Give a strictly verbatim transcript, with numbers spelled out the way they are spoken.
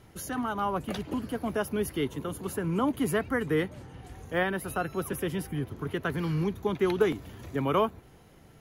semanal aqui de tudo que acontece no skate. Então, se você não quiser perder, é necessário que você seja inscrito, porque tá vindo muito conteúdo aí. Demorou?